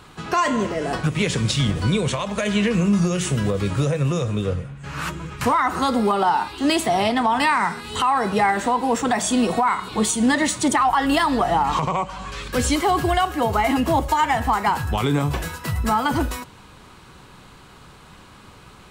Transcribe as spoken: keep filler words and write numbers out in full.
干你来了。那别生气了，你有啥不开心事跟哥说啊呗，哥还能乐呵乐呵。昨晚喝多了，就那谁那王亮趴我耳边说跟我说点心里话，我寻思这这家伙暗恋我呀，我寻思他要跟我俩表白，想跟我发展发展。完了呢？完了他。